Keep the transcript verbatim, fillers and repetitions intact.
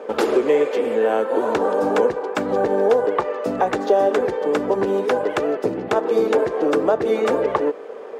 Happy